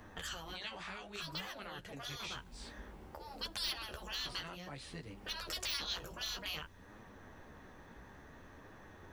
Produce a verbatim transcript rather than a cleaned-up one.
เขาอะเขาก็ทำมันทุกรอบอะกูก็เตือนมันทุกรอบแบบนี้แล้วมันก็ใจอ่อนทุกรอบเลยอะ